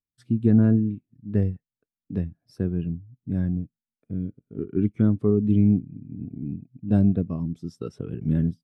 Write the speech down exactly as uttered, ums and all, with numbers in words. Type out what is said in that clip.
Ki genelde de severim. Yani, eee, Requiem for a Dream'den de bağımsız da severim. Yani